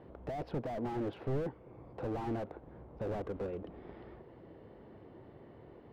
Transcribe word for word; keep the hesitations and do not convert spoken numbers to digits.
That's what that line is for, to line up the wiper blade.